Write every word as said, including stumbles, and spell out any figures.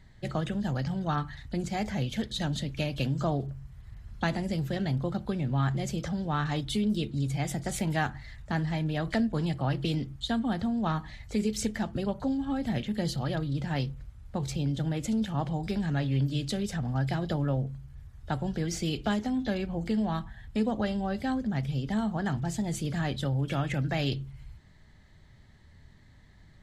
一個鐘頭嘅通話，並且提出上述嘅警告。拜登政府一名高級官員話：呢次通話係專業而且實質性嘅，但係未有根本嘅改變。雙方嘅通話直接涉及美國公開提出嘅所有議題。目前仲未清楚普京係咪願意追尋外交道路。白宮表示，拜登對普京話：美國為外交同埋其他可能發生嘅事態做好咗準備。